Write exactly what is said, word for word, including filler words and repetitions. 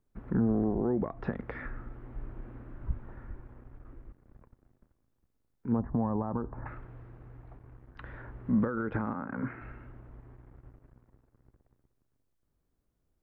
Robot tank. Much more elaborate. Burger time.